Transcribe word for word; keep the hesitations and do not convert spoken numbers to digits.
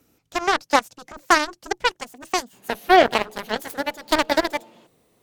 cannot just be confined to the practice of the faith. So full guarantee of rights is liberty cannot be limited.